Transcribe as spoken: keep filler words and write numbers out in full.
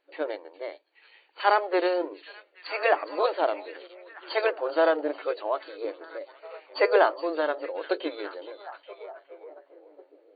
표현했는데 사람들은 책을 안 본 사람들은 책을 본 사람들은 그걸 정확히 이해했는데 책을 안 본 사람들은 어떻게 이해했냐면